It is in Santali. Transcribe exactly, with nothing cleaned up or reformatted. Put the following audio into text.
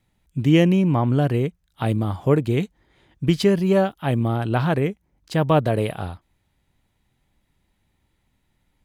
ᱫᱮᱭᱟᱱᱤ ᱢᱟᱢᱞᱟ ᱨᱮ ᱟᱭᱢᱟ ᱦᱚᱲᱜᱮ ᱵᱤᱪᱟᱹᱨ ᱨᱮᱭᱟᱜ ᱟᱭᱢᱟ ᱞᱟᱦᱟᱨᱮ ᱪᱟᱵᱟ ᱫᱟᱲᱮᱭᱟᱜᱼᱟ ᱾